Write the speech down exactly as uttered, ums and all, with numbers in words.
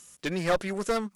Didn't he help you with them?